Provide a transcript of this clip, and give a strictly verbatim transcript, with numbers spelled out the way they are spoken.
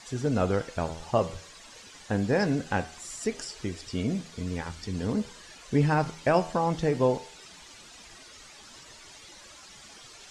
This is another L hub. And then at six fifteen in the afternoon, we have L front table